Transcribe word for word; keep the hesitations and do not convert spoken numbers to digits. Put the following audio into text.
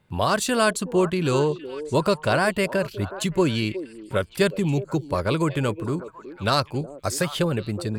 Martial arts పోటీలో ఒక కరాటేకా రెచ్చిపోయి, ప్రత్యర్థి ముక్కు పగలగొట్టినప్పుడు నాకు అసహ్యమనిపించింది.